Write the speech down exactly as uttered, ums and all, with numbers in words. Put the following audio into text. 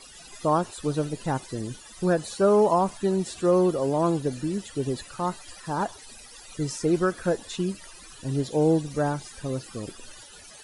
thoughts was of the captain, who had so often strode along the beach with his cocked hat, his saber-cut cheek, and his old brass telescope.